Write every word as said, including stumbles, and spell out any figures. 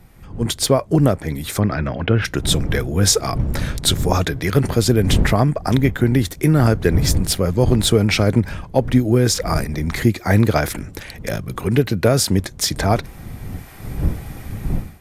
Und zwar unabhängig von einer Unterstützung der U S A. Zuvor hatte deren Präsident Trump angekündigt, innerhalb der nächsten zwei Wochen zu entscheiden, ob die U S A in den Krieg eingreifen. Er begründete das mit, Zitat,